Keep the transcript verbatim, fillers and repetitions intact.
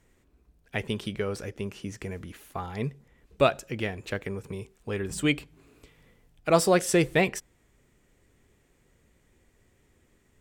I think he goes. I think he's going to be fine. But again, check in with me later this week. I'd also like to say thanks.